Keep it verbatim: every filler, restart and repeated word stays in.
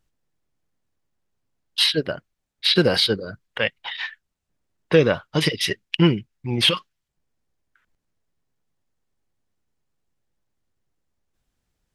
是的，是的，是的，对，对的，而且是，嗯，你说，